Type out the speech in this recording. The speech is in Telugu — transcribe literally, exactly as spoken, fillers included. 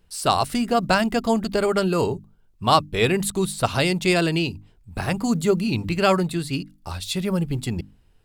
సాఫీగా బ్యాంక్ ఎకౌంటు తెరవడంలో మా పేరెంట్స్కు సహాయం చేయాలని బ్యాంకు ఉద్యోగి ఇంటికి రావడం చూసి ఆశ్చర్యమనిపించింది.